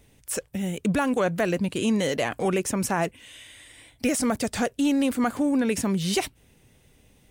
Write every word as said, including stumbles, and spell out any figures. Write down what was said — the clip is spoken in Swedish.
eh, ibland går jag väldigt mycket in i det och liksom så här, det är som att jag tar in informationen liksom jätte